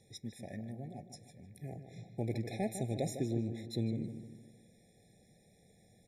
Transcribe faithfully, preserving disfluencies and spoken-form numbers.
ist mit Veränderung abzufinden. Ja. Aber die Tatsache, dass wir so, so ein